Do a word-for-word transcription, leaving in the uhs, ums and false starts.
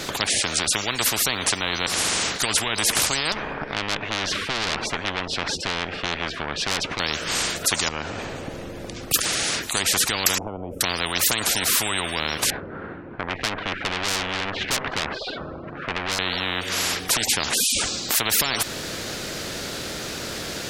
questions. It's a wonderful thing to know that God's word is clear and that he is for us, that he wants us to hear his voice. So let's pray together. Gracious God and Heavenly Father, we thank you for your word, and we thank you for the way you instruct us, for the way you teach us, for the fact